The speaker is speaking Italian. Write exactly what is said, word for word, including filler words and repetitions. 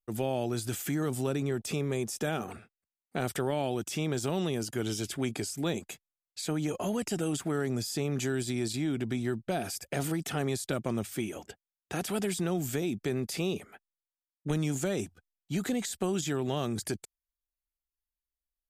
of all is the fear of letting your teammates down. After all, a team is only as good as its weakest link, so you owe it to those wearing the same jersey as you to be your best every time you step on the field. That's why there's no vape in team. When you vape, you can expose your lungs to